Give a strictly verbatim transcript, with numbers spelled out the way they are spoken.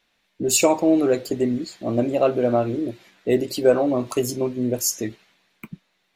Le surintendant de l'Académie, un amiral de la marine, est l'équivalent d'un président d'université.